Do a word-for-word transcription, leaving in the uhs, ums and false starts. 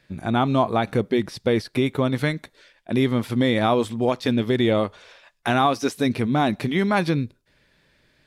And I'm not like a big space geek or anything. And even for me, I was watching the video and I was just thinking, man, can you imagine